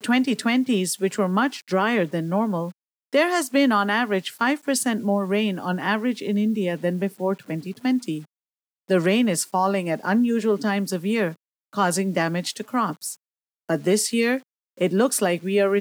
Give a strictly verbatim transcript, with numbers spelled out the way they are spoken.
twenty twenties, which were much drier than normal, there has been on average five percent more rain on average in India than before twenty twenty. The rain is falling at unusual times of year, causing damage to crops. But this year, it looks like we are